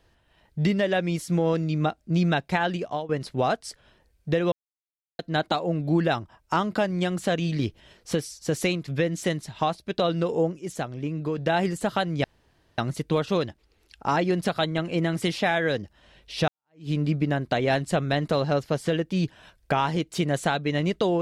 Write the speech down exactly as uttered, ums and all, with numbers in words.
Dinala mismo ni, Ma- ni Macaulay Owens Watts, dalawang na taong gulang, ang kanyang sarili sa, sa Saint Vincent's Hospital noong isang linggo dahil sa kanyang sitwasyon. Ayon sa kanyang inang si Sharon, siya ay hindi binantayan sa mental health facility kahit sinasabi na nito